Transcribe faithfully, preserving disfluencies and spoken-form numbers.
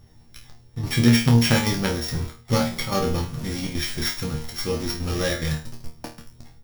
In traditional Chinese medicine, black cardamom is used for stomach disorders and malaria.